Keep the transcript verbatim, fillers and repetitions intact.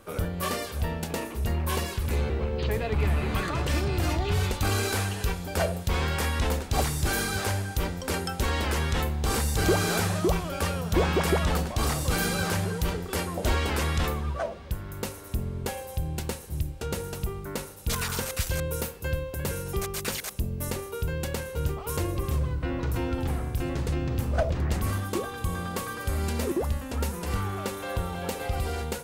Say that again.